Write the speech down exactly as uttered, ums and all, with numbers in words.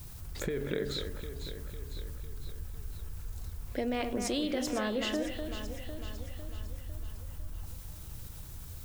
Viel Klicks. Bemerken Sie das Magische?